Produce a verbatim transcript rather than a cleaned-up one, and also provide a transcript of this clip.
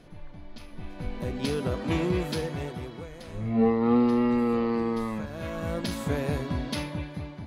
And you're not moving anywhere.